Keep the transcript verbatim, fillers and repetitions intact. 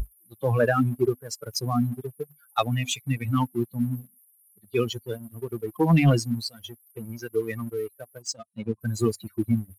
do toho hledání té ropy a zpracování té ropy a on je všechny vyhnal kvůli tomu, viděl, že to je novodobý kolonialismus a že peníze jdou jenom do jejich kapes a nejdou v venezuelských chudinách.